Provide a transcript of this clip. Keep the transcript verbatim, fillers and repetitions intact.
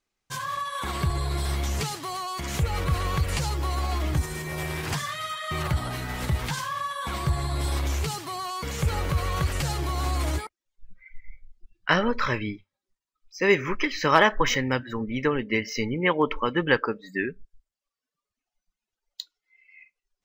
À votre avis, savez-vous quelle sera la prochaine map zombie dans le D L C numéro trois de Black Ops deux?